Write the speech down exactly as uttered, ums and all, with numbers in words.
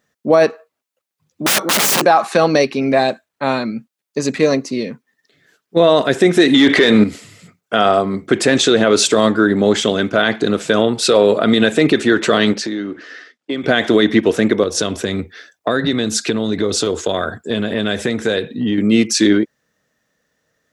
what what what is it about filmmaking that um, is appealing to you? Well, I think that you can um, potentially have a stronger emotional impact in a film. So, I mean, I think if you're trying to impact the way people think about something, arguments can only go so far. And and I think that you need to